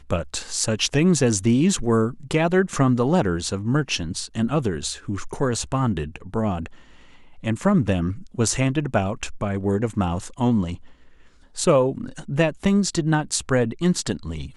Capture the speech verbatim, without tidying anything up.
But such things as these were gathered from the letters of merchants and others who corresponded abroad, and from them was handed about by word of mouth only, so that things did not spread instantly